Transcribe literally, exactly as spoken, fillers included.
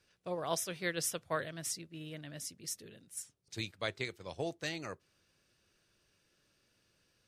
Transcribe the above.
but we're also here to support M S U B and M S U B students. So you can buy a ticket for the whole thing or